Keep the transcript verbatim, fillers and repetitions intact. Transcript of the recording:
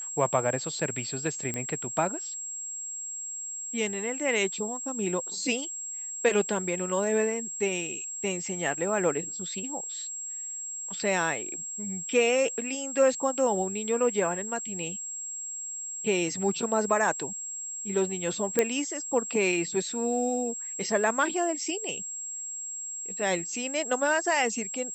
o a pagar esos servicios de streaming que tú pagas? Tienen el derecho, Juan Camilo, sí, pero también uno debe de, de- de enseñarle valores a sus hijos. O sea, eh, mm, qué lindo es cuando a un niño lo llevan en matiné, que es mucho más barato, y los niños son felices porque eso es su, esa es la magia del cine. O sea, el cine, no me vas a decir que